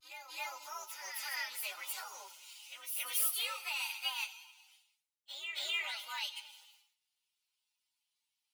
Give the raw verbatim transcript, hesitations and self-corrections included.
Multiple times they were told it was, it was still that, that air, air of like